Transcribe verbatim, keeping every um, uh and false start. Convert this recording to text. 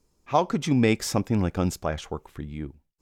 How could you make something like Unsplash work for you?